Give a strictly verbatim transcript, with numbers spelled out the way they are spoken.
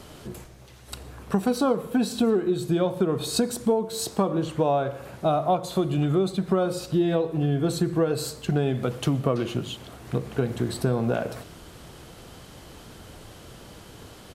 Professor Pfister is the author of six books published by uh, Oxford University Press, Yale University Press, to name but two publishers. Not going to extend on that.